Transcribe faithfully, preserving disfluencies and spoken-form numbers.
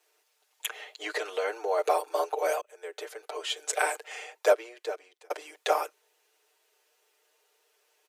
You can learn more about monk oil and their different potions at w w w dot